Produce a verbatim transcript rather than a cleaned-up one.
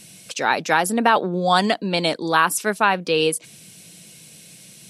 Dry. Dries in about one minute, lasts for five days.